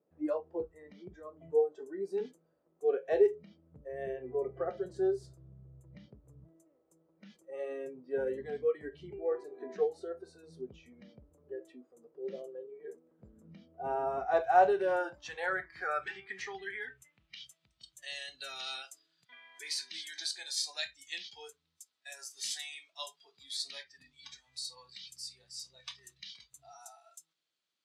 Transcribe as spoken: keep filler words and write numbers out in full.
the output in eDrum, you go into Reason, go to Edit, and go to Preferences. And uh, you're going to go to your keyboards and control surfaces, which you get to from the pull-down menu here. Uh, I've added a generic uh, MIDI controller here, and uh, basically you're just going to select the input as the same output you selected in eDrum. So as you can see, I selected uh,